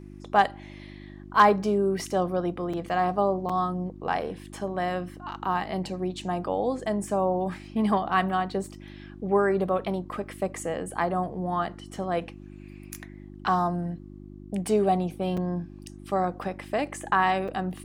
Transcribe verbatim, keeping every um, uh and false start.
But I do still really believe that I have a long life to live uh, and to reach my goals. And so, you know, I'm not just worried about any quick fixes. I don't want to like um, do anything for a quick fix. I am